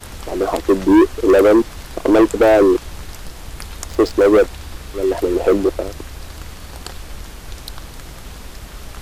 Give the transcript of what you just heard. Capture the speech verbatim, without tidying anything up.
بعدين حطيت دقيق ولبن، عملت بقى الصوص الابيض اللي احنا بنحبه.